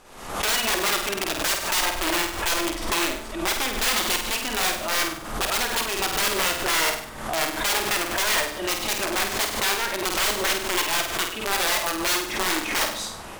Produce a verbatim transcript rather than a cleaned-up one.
turning your work into the best out of the next outing experience. And what they've done is they've taken the, um, what other companies have done with uh, um, carbon fiber panels, and they've taken it one step further and designed one for the app for people that are on long-term trips.